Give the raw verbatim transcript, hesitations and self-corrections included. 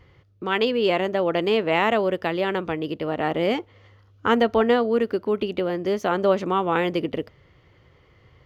மனைவி இறந்த உடனே வேற ஒரு கல்யாணம் பண்ணிக்கிட்டு வராரு. அந்த பொண்ணை ஊருக்கு கூட்டிக்கிட்டு வந்து சந்தோஷமாக வாழ்ந்துக்கிட்டு இருக்கு.